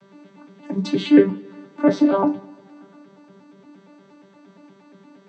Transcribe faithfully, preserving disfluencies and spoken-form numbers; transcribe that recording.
and tissue. Press it on.